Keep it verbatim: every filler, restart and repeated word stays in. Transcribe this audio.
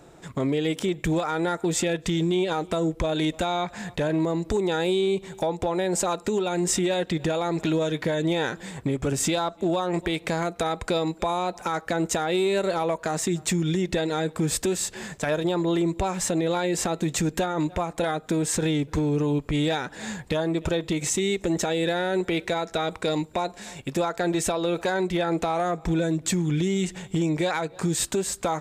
memiliki dua anak usia dini atau balita, dan mempunyai komponen satu lansia di dalam keluarganya. Ini bersiap uang P K H tahap keempat akan cair alokasi Juli dan Agustus, cairnya melimpah senilai satu juta empat ratus ribu rupiah, dan diprediksi pencairan P K H tahap keempat itu akan disalurkan di antara bulan Juli hingga Agustus tahun